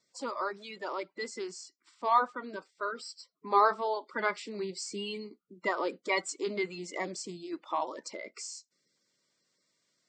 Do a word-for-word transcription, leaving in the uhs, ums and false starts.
to argue that, like, this is far from the first Marvel production we've seen that, like, gets into these M C U politics.